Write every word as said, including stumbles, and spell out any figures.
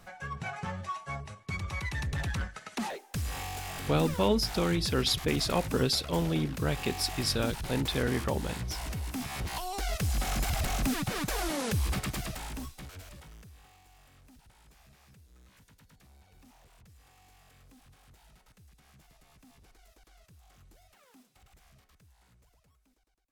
While both stories are space operas, only Brackets is a planetary romance.